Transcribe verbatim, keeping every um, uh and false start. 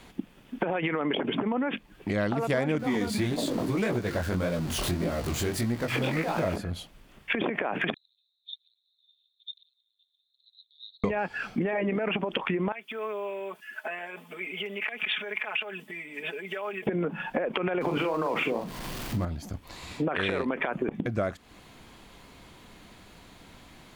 δεν θα γίνουμε εμείς επιστήμονες. Η αλήθεια είναι ότι εσείς δουλεύετε κάθε μέρα με τους κτηνιάτρους, έτσι είναι η καθημερινότητά σας. Φυσικά, φυσικά. Μια, μια ενημέρωση από το κλιμάκιο ε, γενικά και σφαιρικά σε όλη τη, για όλη την, ε, τον έλεγχο της ζωονόσου. Μάλιστα. Να ξέρουμε ε, κάτι. Εντάξει.